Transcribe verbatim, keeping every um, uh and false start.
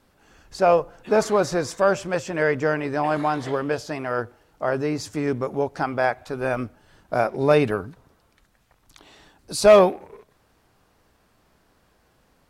So this was his first missionary journey. The only ones we're missing are, are these few, but we'll come back to them uh, later. So